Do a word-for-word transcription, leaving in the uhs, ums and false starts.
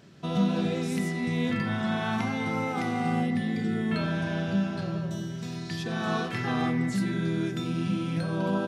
Emmanuel shall come to thee.